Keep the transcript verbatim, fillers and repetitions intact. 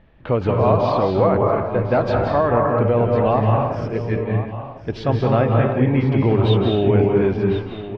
Because of us, so what? That, that's part of developing offense. It, it, it, it's something I think we need to go to school with. Is, is